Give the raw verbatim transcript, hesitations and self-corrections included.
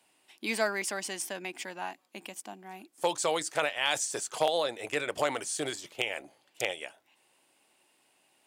use our resources to make sure that it gets done right. Folks always kind of ask, just call and, and get an appointment as soon as you can, can't you?